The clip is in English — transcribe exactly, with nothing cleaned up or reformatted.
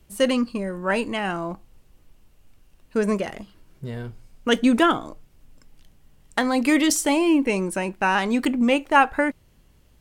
sitting here right now who isn't gay. Yeah. Like, you don't. And, like, you're just saying things like that, and you could make that person